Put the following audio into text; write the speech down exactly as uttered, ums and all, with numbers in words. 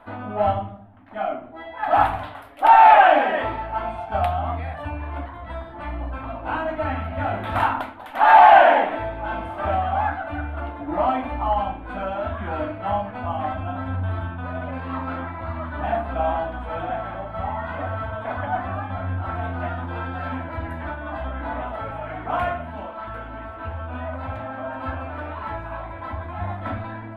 one, go. Hey! And start. And again, go. Hey! And start. Right arm turn, your non-partner. Left arm turn, your partner. Right foot.